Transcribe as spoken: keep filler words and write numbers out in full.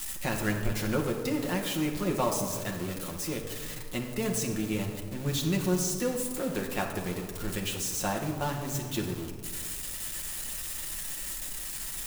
Catherine Petronova did actually play valses and the Enchantier, and dancing began, in which Nicholas still further captivated the provincial society by his agility.